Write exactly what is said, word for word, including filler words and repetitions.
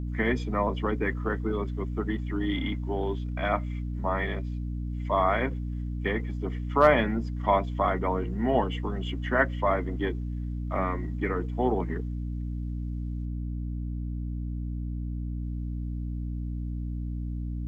Okay, so now let's write that correctly. Let's go thirty-three equals F minus five. Okay, because the friends cost five dollars more, so we're going to subtract five and get um, get our total here.